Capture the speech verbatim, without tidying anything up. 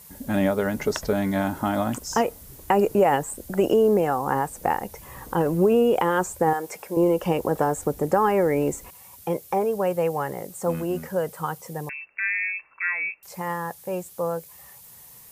Any other interesting uh, highlights? I, I, yes, the email aspect. Uh, we asked them to communicate with us with the diaries in any way they wanted. So mm-hmm. we could talk to them on chat, Facebook.